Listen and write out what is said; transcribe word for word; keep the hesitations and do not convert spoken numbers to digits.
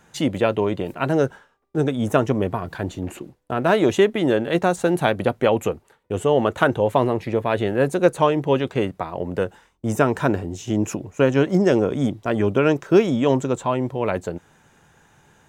细比较多一点啊，那个那个胰脏就没办法看清楚啊。但有些病人，哎、欸，他身材比较标准，有时候我们探头放上去就发现，哎，这个超音波就可以把我们的胰脏看得很清楚，所以就是因人而异。那有的人可以用这个超音波来诊。